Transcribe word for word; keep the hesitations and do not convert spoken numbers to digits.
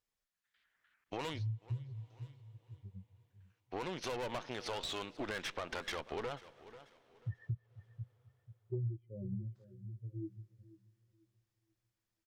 Wohnung, Wohnung sauber machen ist auch so ein unentspannter Job, oder?